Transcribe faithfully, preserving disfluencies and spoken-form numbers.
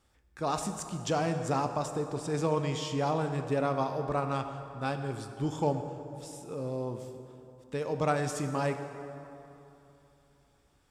Klasický Giant zápas tejto sezóny, šialene deravá obrana, najmä vzduchom. V, v tej obrane si Mike